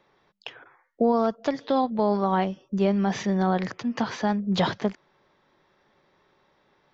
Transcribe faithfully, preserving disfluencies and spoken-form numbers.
Уолаттар туох буоллаҕай диэн массыыналарыттан тахсан, дьахтар